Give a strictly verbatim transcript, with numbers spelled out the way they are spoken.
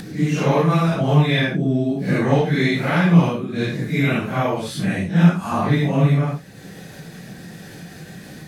Viņš Orbán, on je u Európy krajno detektiran kao smetnja, ali on ima